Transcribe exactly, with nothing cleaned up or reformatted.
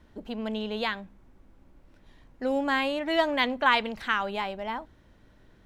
หรือพิมพ์มณีหรือยังรู้ไหมเรื่องนั้นกลายเป็นข่าวใหญ่ไปแล้ว